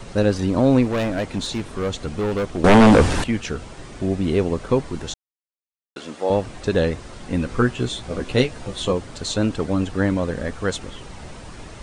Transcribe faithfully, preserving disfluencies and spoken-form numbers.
That is the only way I can see for us to build up a woman of the future who will be able to cope with the challenges involved today in the purchase of a cake of soap to send to one's grandmother at Christmas.